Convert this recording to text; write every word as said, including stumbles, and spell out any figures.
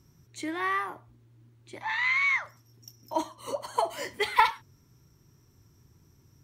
Chill out. Chill out. Oh, oh that.